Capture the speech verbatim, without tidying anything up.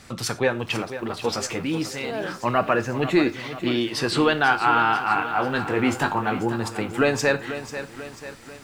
Entonces se cuidan mucho las, las cosas que dicen o no aparecen mucho y, y se suben a, a, a una entrevista con algún este influencer